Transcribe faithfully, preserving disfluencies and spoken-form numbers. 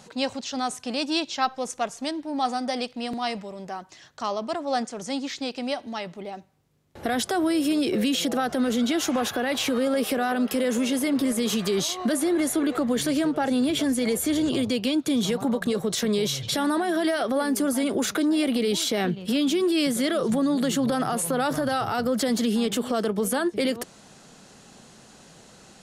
Не худшынас келеди чаплы спортсмен булмазанда лекме май бурунда. Калабыр волонтерзен ешнекеме май буле. Рашта ойген вещи дватым жінже Шубашкара чывейлы херарым кере жужезем келзе жидеш. Бізем республика бұшлығым парнине шынзелесі жын ирдеген тенже кубыкне худшынеш. Шағнамай ғалі волонтерзен ушкынне ергелеші. Енжен деезер вунулды жылдан аслырақтада ағыл жанжыргіне чухладыр бұлзан электр